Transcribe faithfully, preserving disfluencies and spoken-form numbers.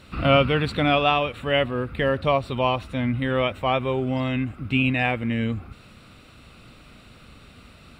Uh, they're just going to allow it forever. Caritas of Austin here at five oh one Dean Avenue.